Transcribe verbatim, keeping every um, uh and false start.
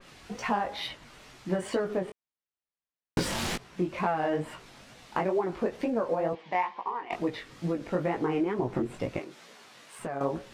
touch the surface because I don't want to put finger oil back on it, which would prevent my enamel from sticking. So